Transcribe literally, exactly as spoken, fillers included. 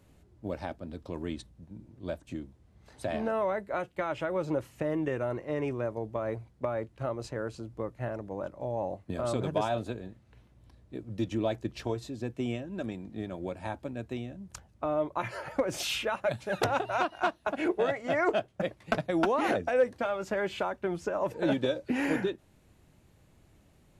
what happened to Clarice left you sad? No, I, I, gosh, I wasn't offended on any level by, by Thomas Harris's book, Hannibal, at all. Yeah, um, so the violence, it, did you like the choices at the end? I mean, you know, what happened at the end? Um, I was shocked. Weren't you? I was. I think Thomas Harris shocked himself. You did? Well, did